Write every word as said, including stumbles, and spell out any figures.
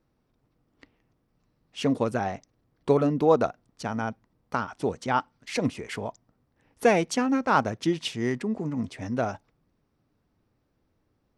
生活在多伦多的加拿大作家盛雪说，在加拿大的支持中共政权的